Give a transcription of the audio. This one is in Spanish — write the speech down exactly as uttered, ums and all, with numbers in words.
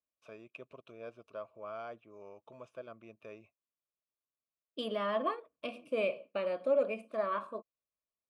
ahí? ¿Qué oportunidades de trabajo hay o cómo está el ambiente ahí? Y la verdad es que para todo lo que es trabajo